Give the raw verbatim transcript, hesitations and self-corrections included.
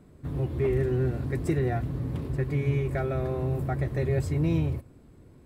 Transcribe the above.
mobil kecil ya. Jadi kalau pakai Terios ini